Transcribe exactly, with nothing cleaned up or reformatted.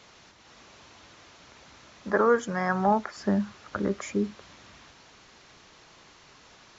дружные мопсы включить